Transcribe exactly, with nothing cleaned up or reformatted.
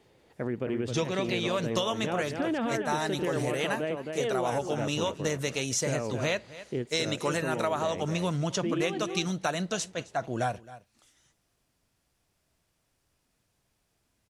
Yo creo que yo en todos mis proyectos, está Nicole Gerena, que trabajó conmigo desde que hice Head to Head. Eh, Nicole Gerena ha trabajado conmigo en muchos proyectos, tiene un talento espectacular.